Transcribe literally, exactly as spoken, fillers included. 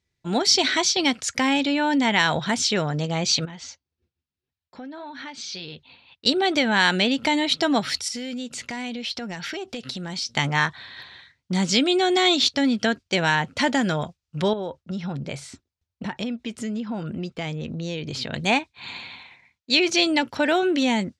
もし箸が使えるようならお箸をお願いします。このお箸、今ではアメリカの人も普通に使える人が増えてきましたが、馴染みのない人にとってはただの棒にほんです。まあ、鉛筆にほんみたいに見えるでしょうね。友人のコロンビア